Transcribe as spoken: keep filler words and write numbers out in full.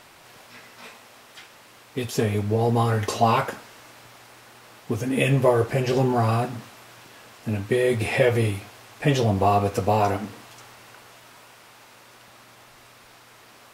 It's a wall-mounted clock with an Invar pendulum rod and a big heavy pendulum bob at the bottom.